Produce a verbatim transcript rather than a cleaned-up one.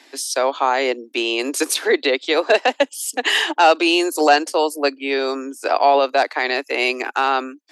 is so high in beans. It's ridiculous. uh, beans, lentils, legumes, all of that kind of thing. Um,